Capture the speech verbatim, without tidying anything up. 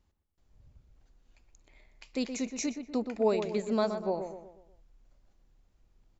ты чуть чуть тупой без мозгов